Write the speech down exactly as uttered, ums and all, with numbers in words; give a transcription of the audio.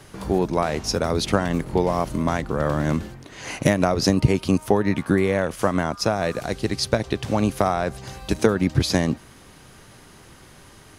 cooled lights that I was trying to cool off in my grow room, and I was intaking forty degree air from outside, I could expect a twenty-five to thirty percent